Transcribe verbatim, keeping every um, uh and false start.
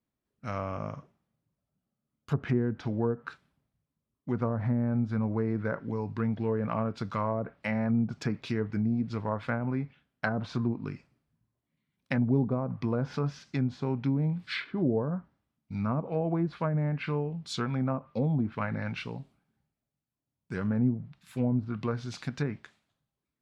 uh, prepared to work with our hands in a way that will bring glory and honor to God and take care of the needs of our family? Absolutely. And will God bless us in so doing? Sure. Not always financial, certainly not only financial. There are many forms that blessings can take.